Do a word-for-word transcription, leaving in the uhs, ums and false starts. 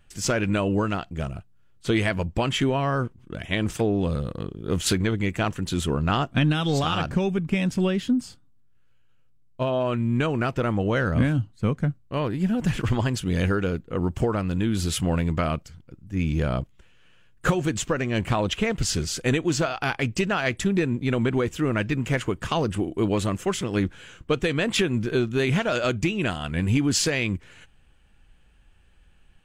decided, no, we're not gonna. So you have a bunch who are, a handful uh, of significant conferences who are not. And not a lot odd. of COVID cancellations? Oh, uh, no, not that I'm aware of. Yeah, so okay. Oh, you know, that reminds me, I heard a, a report on the news this morning about the uh, COVID spreading on college campuses. And it was, uh, I did not, I tuned in, you know, midway through, and I didn't catch what college it was, unfortunately. But they mentioned, uh, they had a, a dean on, and he was saying,